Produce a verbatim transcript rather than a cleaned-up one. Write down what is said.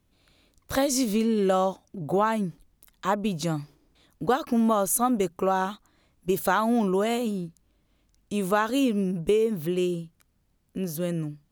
Treichville lo Gouagne, Abidjan. Gouakoumba san bekloa befa hun loei. Ivoire bé vle nzwenu.